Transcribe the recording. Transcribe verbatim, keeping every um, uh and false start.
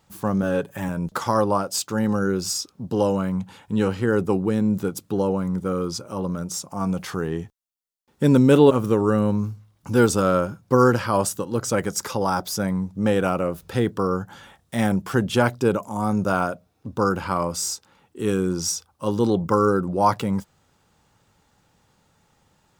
from it and car lot streamers blowing, and you'll hear the wind that's blowing those elements on the tree. In the middle of the room, there's a birdhouse that looks like it's collapsing, made out of paper, and projected on that birdhouse is a little bird walking.